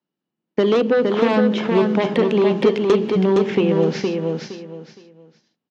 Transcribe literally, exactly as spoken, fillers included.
The labor crunch reportedly did it no favors.